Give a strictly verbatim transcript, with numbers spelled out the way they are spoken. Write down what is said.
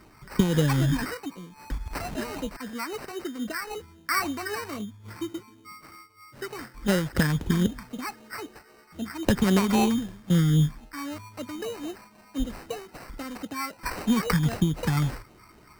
Hold on. As long as things have been dying, I've been living. That was concrete. Okay, maybe, um... I believe in the state that is about... You're concrete, though.